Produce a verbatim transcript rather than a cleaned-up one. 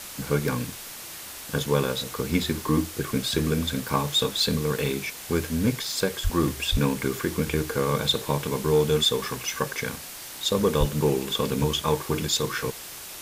of her young, as well as a cohesive group between siblings and calves of similar age, with mixed-sex groups known to frequently occur as a part of a broader social structure. Subadult bulls are the most outwardly social,